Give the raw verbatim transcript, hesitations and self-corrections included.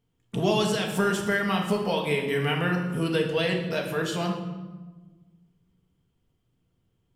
What was that first Fairmont football game? Do you remember who they played, that first one?